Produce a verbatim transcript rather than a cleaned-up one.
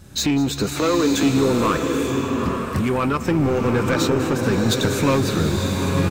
seems to flow into your life. You are nothing more than a vessel for things to flow through.